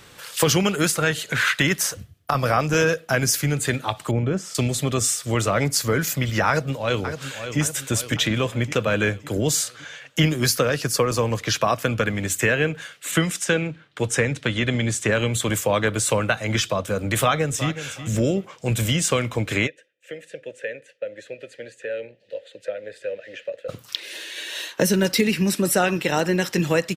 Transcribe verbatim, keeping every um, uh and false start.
Frau Schumann, Österreich steht am Rande eines finanziellen Abgrundes, so muss man das wohl sagen. zwölf Milliarden Euro ist das Budgetloch mittlerweile groß in Österreich. Jetzt soll es auch noch gespart werden bei den Ministerien. fünfzehn Prozent bei jedem Ministerium, so die Vorgabe, sollen da eingespart werden. Die Frage an Sie, wo und wie sollen konkret fünfzehn Prozent beim Gesundheitsministerium und auch Sozialministerium eingespart werden? Also natürlich muss man sagen, gerade nach den heutigen